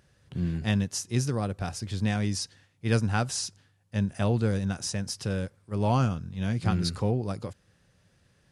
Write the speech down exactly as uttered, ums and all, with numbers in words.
Mm. And it's is the rite of passage because now he's he doesn't have an elder in that sense to rely on. You know, he can't mm. just call like got